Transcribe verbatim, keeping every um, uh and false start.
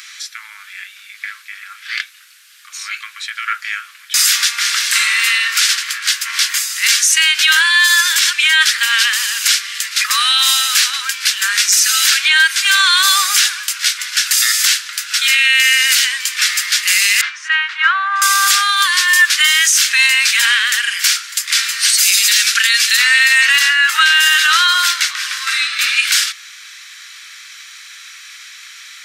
Esto de ahí creo que Andrei, como sí. el compositor, ha criado mucho. Te enseño a viajar con la ensoñación. ¿Quién te enseñó a despegar sin emprender el vuelo?